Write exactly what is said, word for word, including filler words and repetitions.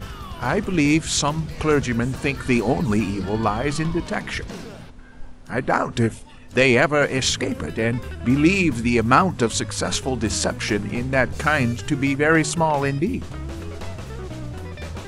I believe some clergymen think the only evil lies in detection. I doubt if they ever escape it, and believe the amount of successful deception in that kind to be very small indeed.